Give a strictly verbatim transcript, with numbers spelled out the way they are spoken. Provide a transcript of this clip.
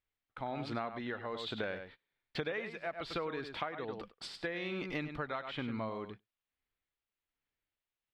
Combs, and I'll be your host today. Today's episode is titled Staying in Production Mode.